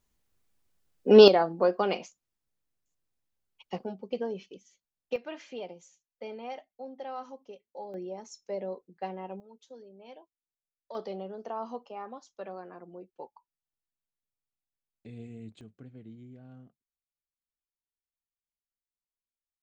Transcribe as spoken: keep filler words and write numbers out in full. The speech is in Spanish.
Mira, voy con esto. Esta es un poquito difícil. ¿Qué prefieres? ¿Tener un trabajo que odias pero ganar mucho dinero o tener un trabajo que amas pero ganar muy poco? Eh, yo preferiría